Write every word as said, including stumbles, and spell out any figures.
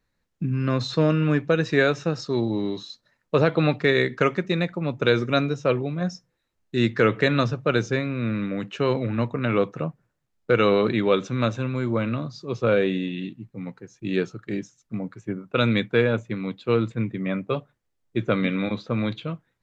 No son muy parecidas a sus... O sea, como que creo que tiene como tres grandes álbumes y creo que no se parecen mucho uno con el otro, pero igual se me hacen muy buenos. O sea, y, y como que sí, eso que dices, como que sí te transmite así mucho el sentimiento y también me gusta mucho.